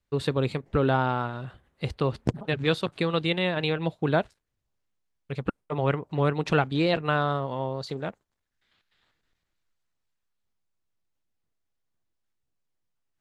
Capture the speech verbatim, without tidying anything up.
Reduce, por ejemplo, la, estos nerviosos que uno tiene a nivel muscular. Por ejemplo, mover, mover mucho la pierna o similar.